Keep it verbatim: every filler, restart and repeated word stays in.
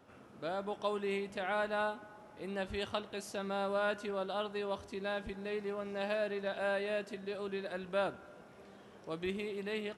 باب قوله تعالى: إن في خلق السماوات والأرض واختلاف الليل والنهار لآيات لأولي الألباب. وبه إليه